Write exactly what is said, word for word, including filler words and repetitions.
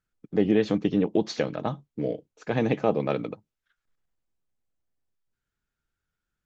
レギュレーション的に落ちちゃうんだな。もう使えないカードになるんだな。